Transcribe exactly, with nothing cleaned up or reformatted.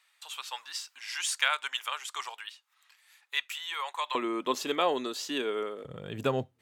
cent soixante-dix jusqu'à deux mille vingt, jusqu'à aujourd'hui. Et puis euh, encore dans le, dans le cinéma, on a aussi euh, évidemment